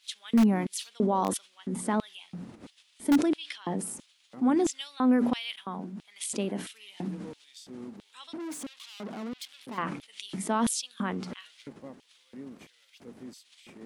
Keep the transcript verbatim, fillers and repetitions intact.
which one yearns for the walls of one's cell again, simply because one is no longer quite at home in a state of freedom. Probably so called owing to the fact that the exhausting hunt after